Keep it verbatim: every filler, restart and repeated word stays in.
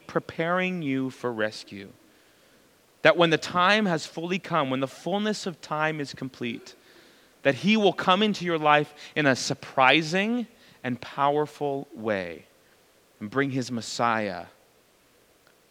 preparing you for rescue. That when the time has fully come, when the fullness of time is complete, that he will come into your life in a surprising and powerful way and bring his Messiah